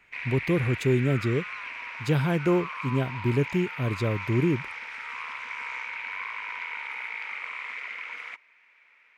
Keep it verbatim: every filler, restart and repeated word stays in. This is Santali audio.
ᱵᱚᱛᱚᱨ ᱦᱚᱪᱚᱭᱤᱧᱟᱹ ᱡᱮ ᱡᱟᱦᱟᱸᱭ ᱫᱚ ᱤᱧᱟᱹᱜ ᱵᱤᱞᱟᱹᱛᱤ ᱟᱨᱡᱟᱣ ᱫᱩᱨᱤᱵᱽ